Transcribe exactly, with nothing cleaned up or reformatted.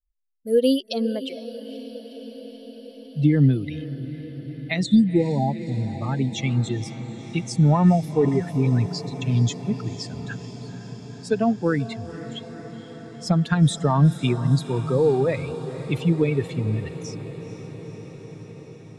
Moody in Madrid. Dear Moody, as you grow up and your body changes, it's normal for your feelings to change quickly sometimes. So don't worry too much. Sometimes strong feelings will go away if you wait a few minutes.